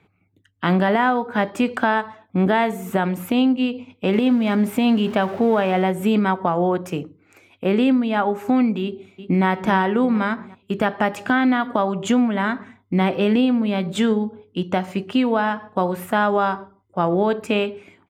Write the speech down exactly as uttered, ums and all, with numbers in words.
Angalau katika ngazi za msingi, elimu ya msingi itakuwa ya lazima kwa wote. Elimu ya ufundi na taaluma itapatikana kwa ujumla na elimu ya juu itafikiwa kwa usawa kwa wote